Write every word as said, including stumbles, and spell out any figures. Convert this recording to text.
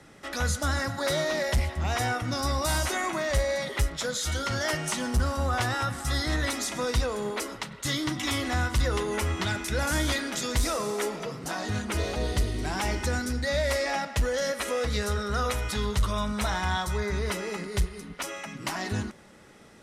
Cause my way, I have no other way. Just to let you know I have feelings for you. Thinking of you, not lying to you. Night and day, night and day I pray for your love to come my way.